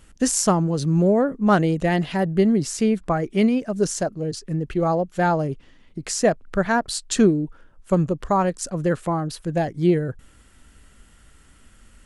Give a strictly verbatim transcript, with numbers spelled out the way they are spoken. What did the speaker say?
This sum was more money than had been received by any of the settlers in the Puyallup Valley, except perhaps two from the products of their farms for that year.